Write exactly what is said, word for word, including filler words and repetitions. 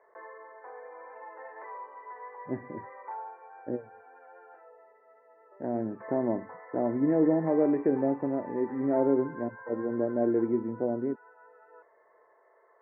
Evet. Yani tamam. Tamam. Yine o zaman haberleşelim. Ben sana e, yine ararım. Yani Trabzon'dan nereleri gezeyim falan diye.